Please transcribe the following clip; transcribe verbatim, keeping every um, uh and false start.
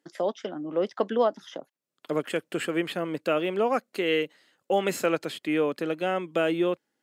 ההצעות שלנו לא התקבלו עד עכשיו. אבל כשהתושבים שם מתארים לא רק עומס על התשתיות, אלא גם בעיות